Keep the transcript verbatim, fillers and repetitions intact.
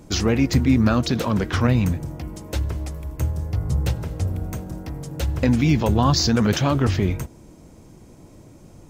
is ready to be mounted on the crane. And Viva la Cinematography.